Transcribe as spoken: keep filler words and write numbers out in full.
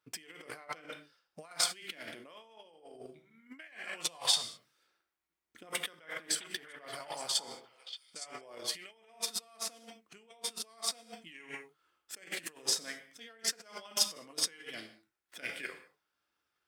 theater that happened last weekend, and oh man, it was awesome. I'll come back next week to hear about how awesome that was. You know what else is awesome? Who else is awesome? You. Thank you for listening. I think I already said that once, but I'm going to say it again. Thank you.